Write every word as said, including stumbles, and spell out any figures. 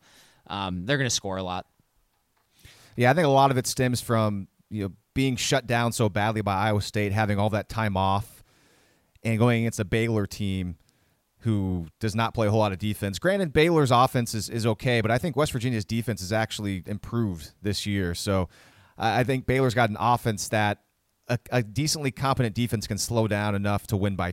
um, they're going to score a lot. Yeah, I think a lot of it stems from, you know, being shut down so badly by Iowa State, having all that time off, and going against a Baylor team who does not play a whole lot of defense. Granted, Baylor's offense is, is okay, but I think West Virginia's defense has actually improved this year. So I think Baylor's got an offense that a, a decently competent defense can slow down enough to win by